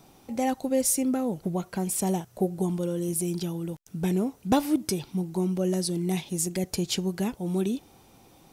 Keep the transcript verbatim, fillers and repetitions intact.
ddala ku beesimbawo ku bwa kansala ku ggombolola ez'enjawulo. Bano bavudde mu ggombolola zonna ezigatta ekibuga omuli